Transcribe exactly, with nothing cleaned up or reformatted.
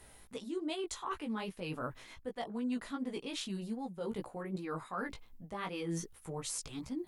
that you may talk in my favor, but that when you come to the issue, you will vote according to your heart. That is for Stanton.